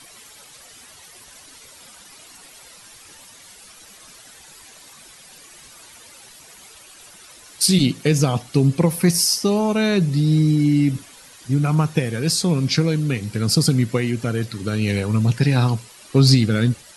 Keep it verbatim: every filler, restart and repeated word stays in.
Sì, esatto, un professore di, di una materia, adesso non ce l'ho in mente, non so se mi puoi aiutare tu, Daniele, una materia così, veramente.